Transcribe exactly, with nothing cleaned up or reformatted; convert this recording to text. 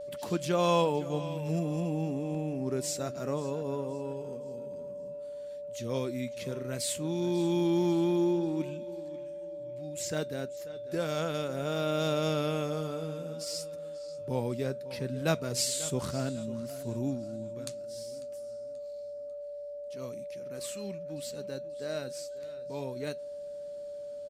کجا و مور صحرا، جایی که رسول بوسدت دست، باید که لب از سخن فرو بست. جایی که رسول بوسدت دست باید